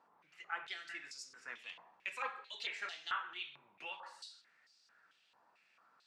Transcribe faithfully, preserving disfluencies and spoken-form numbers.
I guarantee this isn't the same thing. It's like, okay, should I not read books